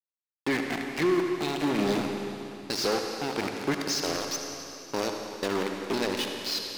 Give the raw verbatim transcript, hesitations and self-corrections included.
The European Union has often been criticized for their regulations.